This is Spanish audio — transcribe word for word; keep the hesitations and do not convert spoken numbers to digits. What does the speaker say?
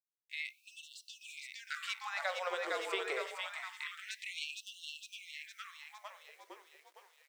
puede que alguno me crucifique.